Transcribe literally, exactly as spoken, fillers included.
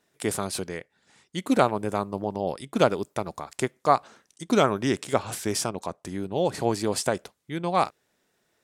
計算書で、いくらの値段のものをいくらで売ったのか、結果いくらの利益が発生したのかっていうのを表示をしたいというのが